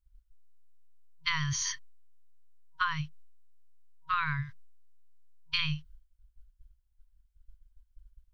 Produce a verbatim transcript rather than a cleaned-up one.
S I R A